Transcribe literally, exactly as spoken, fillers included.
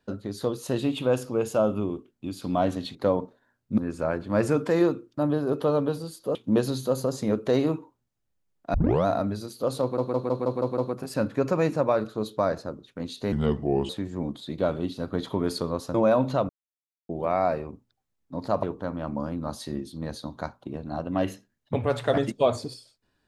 porque só- se a gente tivesse conversado isso mais, a gente então, na amizade. Mas eu tenho, na mesma, eu tô na mesma situação, mesma situação assim, eu tenho a, a mesma situação acontecendo, porque eu também trabalho com seus pais, sabe? Tipo, a gente tem negócio juntos, e a gente, né, quando a gente conversou, nossa, não é um trabalho, ah, eu não trabalho para minha mãe, não assino minha carteira, nada, mas São praticamente sócios.